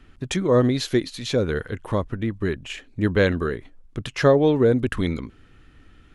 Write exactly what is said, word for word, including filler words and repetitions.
The two armies faced each other at Cropredy Bridge, near Banbury, but the Cherwell ran between them.